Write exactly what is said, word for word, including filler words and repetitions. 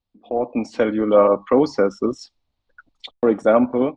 important cellular processes. For example,